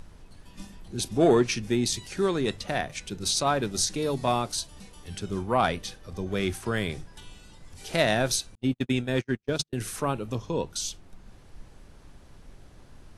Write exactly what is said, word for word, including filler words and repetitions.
This board should be securely attached to the side of the scale box and to the right of the weigh frame. Calves need to be measured just in front of the hooks.